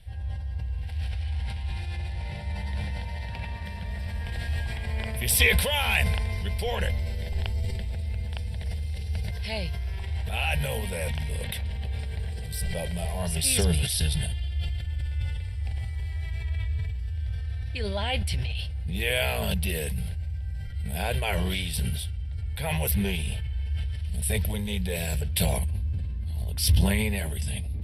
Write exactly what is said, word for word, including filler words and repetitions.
If you see a crime, report it. Hey. I know that look. It's about my army Excuse service, me. Isn't it? You lied to me. Yeah, I did. I had my reasons. Come with me. I think we need to have a talk. I'll explain everything.